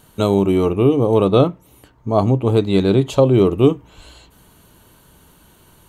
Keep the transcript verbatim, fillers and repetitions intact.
uğruyordu ve orada Mahmut o hediyeleri çalıyordu.